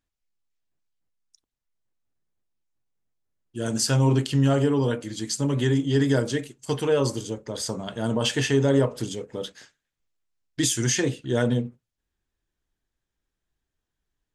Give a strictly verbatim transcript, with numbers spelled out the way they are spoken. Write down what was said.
Yani sen orada kimyager olarak gireceksin ama geri, yeri gelecek fatura yazdıracaklar sana. Yani başka şeyler yaptıracaklar. Bir sürü şey. Yani